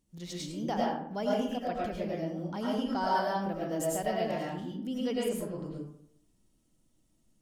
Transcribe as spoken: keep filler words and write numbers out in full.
ದೃಷ್ಟಿಯಿಂದ ವೈದಿಕ ಪಠ್ಯಗಳನ್ನು ಐದು ಕಾಲಾನುಕ್ರಮದ ಸ್ತರಗಳಾಗಿ ವಿಂಗಡಿಸಬಹುದು.